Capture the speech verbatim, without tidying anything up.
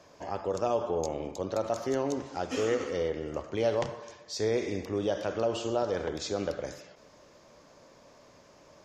Acordado con contratación a que en los pliegos se incluya esta cláusula de revisión de precios.